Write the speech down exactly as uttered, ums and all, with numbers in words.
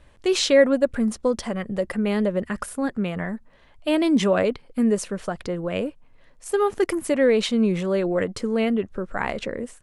They shared with the principal tenant the command of an excellent manner, and enjoyed, in this reflected way, some of the consideration usually awarded to landed proprietors.